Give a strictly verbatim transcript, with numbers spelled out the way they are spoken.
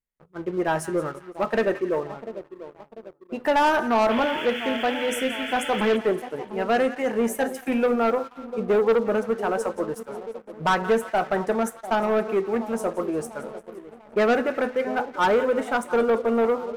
అంటే మీ రాశిలో ఉన్నాడు, వక్రగతిలో ఉన్నాడు. ఇక్కడ నార్మల్ వ్యక్తులు పనిచేసేకి కాస్త భయం తెలుస్తుంది. ఎవరైతే రీసెర్చ్ ఫీల్డ్ లో ఉన్నారో ఈ దేవుడు బృహస్పతి చాలా సపోర్ట్ ఇస్తాడు. భాగ్యస్థ పంచమ స్థానంలో కేతువు ఇట్లా సపోర్ట్ చేస్తాడు. ఎవరైతే ప్రత్యేకంగా ఆయుర్వేద శాస్త్రంలో ఉన్నారో